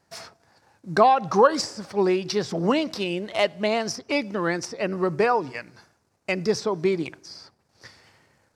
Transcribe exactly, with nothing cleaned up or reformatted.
God gracefully just winking at man's ignorance and rebellion and disobedience.